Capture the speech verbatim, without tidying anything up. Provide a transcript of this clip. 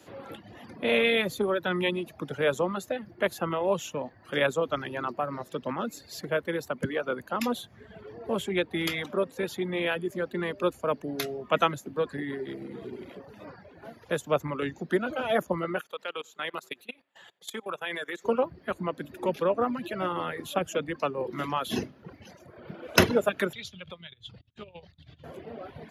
Ε, σίγουρα ήταν μια νίκη που τη χρειαζόμαστε. Παίξαμε όσο χρειαζόταν για να πάρουμε αυτό το μάτς. Συγχαρητήρια στα παιδιά τα δικά μας. Όσο για την πρώτη θέση, είναι η αλήθεια ότι είναι η πρώτη φορά που πατάμε στην πρώτη θέση του βαθμολογικού πίνακα. Εύχομαι μέχρι το τέλος να είμαστε εκεί. Σίγουρα θα είναι δύσκολο. Έχουμε απαιτητικό πρόγραμμα και ένα εισάξιο αντίπαλο με εμάς, το οποίο θα κρυφτεί στις λεπτομέρειες.